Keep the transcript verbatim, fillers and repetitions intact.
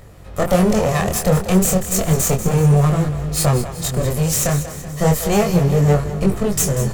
Hvordan det er at stå ansigt til ansigt med en morder, som, skulle det vise sig, havde flere hemmeligheder end politiet.